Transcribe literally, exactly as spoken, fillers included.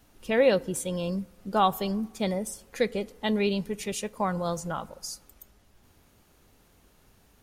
karaoke singing, golfing, tennis, cricket, and reading Patricia Cornwell's novels.